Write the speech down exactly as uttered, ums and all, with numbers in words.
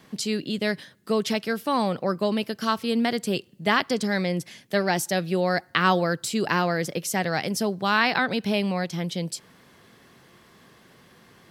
to either go check your phone or go make a coffee and meditate. That determines the rest of your hour, two hours, et cetera. And so why aren't we paying more attention to